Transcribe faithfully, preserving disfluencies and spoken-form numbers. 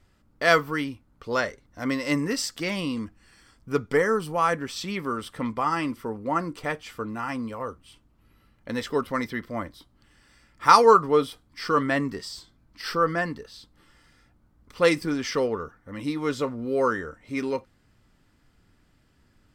every play. I mean, in this game, the Bears wide receivers combined for one catch for nine yards, and they scored twenty-three points. Howard was tremendous, tremendous. Played through the shoulder. I mean, he was a warrior. He looked